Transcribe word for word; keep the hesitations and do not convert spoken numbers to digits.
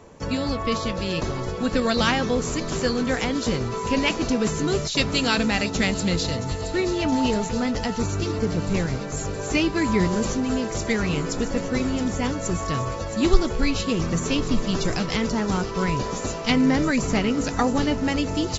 Fuel-efficient vehicle with a reliable six-cylinder engine connected to a smooth shifting automatic transmission. Premium wheels lend a distinctive appearance. Savor your listening experience with the premium sound system. You will appreciate the safety feature of anti-lock brakes, and memory settings are one of many features.